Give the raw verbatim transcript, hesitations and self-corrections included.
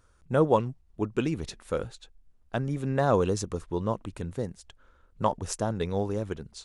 No one would believe it at first, and even now Elizabeth will not be convinced, notwithstanding all the evidence.